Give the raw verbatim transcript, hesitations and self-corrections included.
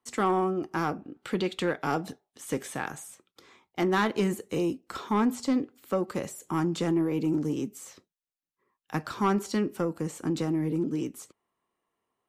strong uh, predictor of success. And that is a constant focus on generating leads. A constant focus on generating leads.